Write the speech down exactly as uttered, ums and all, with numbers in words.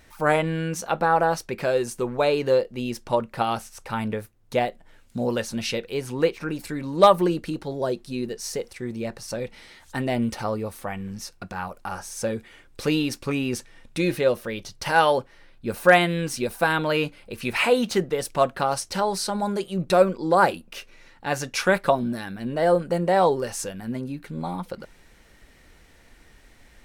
friends about us, because the way that these podcasts kind of get more listenership is literally through lovely people like you that sit through the episode and then tell your friends about us. So please, please do feel free to tell your friends, your family. If you've hated this podcast, tell someone that you don't like as a trick on them, and they'll then they'll listen, and then you can laugh at them.